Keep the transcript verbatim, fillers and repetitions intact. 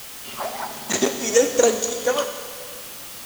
Y él tranquilo.